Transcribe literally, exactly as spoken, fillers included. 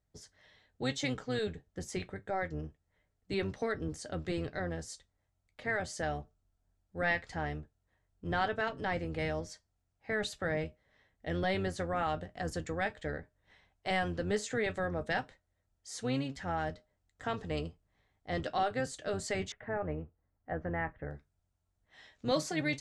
which include The Secret Garden, The Importance of Being Earnest, Carousel, Ragtime, Not About Nightingales, Hairspray, and Les Miserables as a director, and The Mystery of Irma Vep, Sweeney Todd, Company, and August Osage County as an actor. Mostly